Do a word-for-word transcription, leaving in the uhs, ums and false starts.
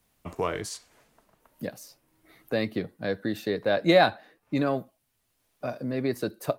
place. Yes. Thank you. I appreciate that. Yeah. You know, uh, maybe it's a t-